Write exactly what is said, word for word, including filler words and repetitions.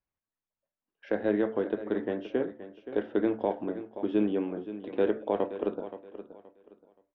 Шәһәргә кайтып кергәнче, керфеген какмый, күзен йоммый, текәлеп карап торды.